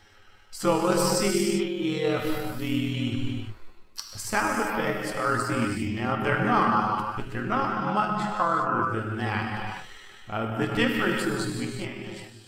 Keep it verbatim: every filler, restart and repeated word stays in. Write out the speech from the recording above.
So let's see if the sound effects are as easy. Now they're not, but they're not much harder than that. Uh, the difference is we can't